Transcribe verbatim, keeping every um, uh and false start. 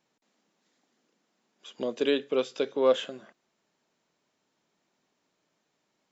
смотреть простоквашино